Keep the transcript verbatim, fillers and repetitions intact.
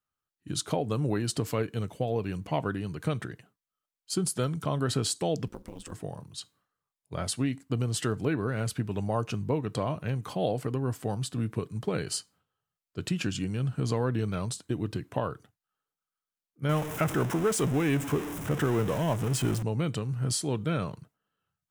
He has called them ways to fight inequality and poverty in the country. Since then, Congress has stalled the proposed reforms. Last week, the Minister of Labor asked people to march in Bogota and call for the reforms to be put in place. The teachers' union has already announced it would take part. Now, after a progressive wave put Petro into office, his momentum has slowed down.